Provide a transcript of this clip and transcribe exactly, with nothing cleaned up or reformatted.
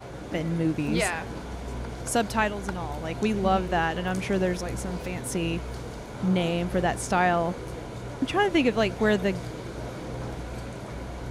in movies. Yeah. Subtitles and all. Like, we love that, and I'm sure there's like some fancy name for that style. I'm trying to think of like where the